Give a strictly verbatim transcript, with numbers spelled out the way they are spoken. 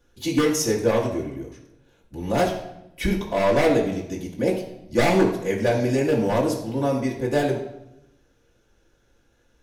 İki genç sevdalı görülüyor. Bunlar Türk ağalarla birlikte gitmek yahut evlenmelerine muarız bulunan bir pederle...